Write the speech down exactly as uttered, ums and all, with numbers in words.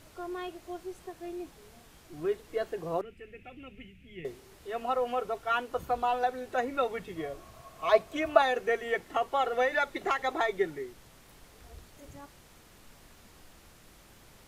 कमाई की कोशिश तो कइले वही पिया से घर चलते तब न बुझती है एमहर उमर दुकान पर सामान लाबे तही में उठ गया आई की मार देली एक थप्पड़ वही रे पिता के भाग गेले